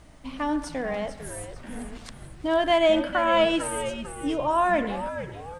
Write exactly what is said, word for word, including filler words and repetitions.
Counter it. Know that in Christ you are new.